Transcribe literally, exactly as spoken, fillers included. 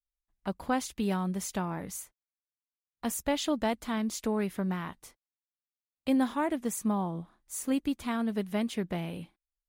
A Quest Beyond the Stars. A special bedtime story for Matt. In the heart of the small, sleepy town of Adventure Bay,